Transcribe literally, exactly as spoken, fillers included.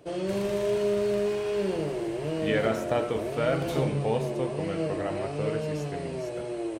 Gli era stato offerto un posto come programmatore sistemista.